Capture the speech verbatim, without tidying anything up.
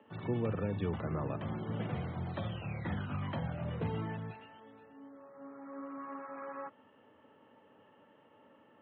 Повар радиоканала.